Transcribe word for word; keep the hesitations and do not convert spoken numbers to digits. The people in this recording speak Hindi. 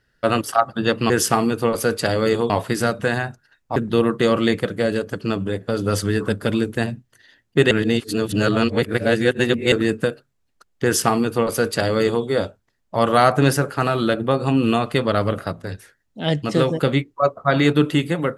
और हम सात बजे अपना फिर शाम में थोड़ा सा चाय वाय हो ऑफिस आते हैं। फिर दो रोटी और लेकर के आ जाते हैं, अपना ब्रेकफास्ट दस बजे तक कर लेते हैं। फिर जनरल करते जब एक बजे तक। फिर शाम में थोड़ा सा चाय वाय हो गया। और रात में सर खाना लगभग हम नौ के बराबर खाते हैं। अच्छा मतलब सर। कभी कभार खा लिए तो ठीक है, बट